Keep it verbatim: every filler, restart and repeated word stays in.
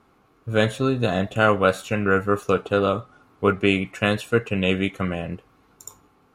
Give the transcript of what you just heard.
Eventually the entire Western River Flotilla would be transferred to Navy Command.